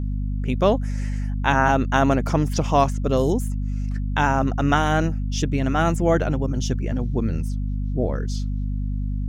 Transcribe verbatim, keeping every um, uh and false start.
people. Um, and when it comes to hospitals, um, a man should be in a man's ward and a woman should be in a woman's ward.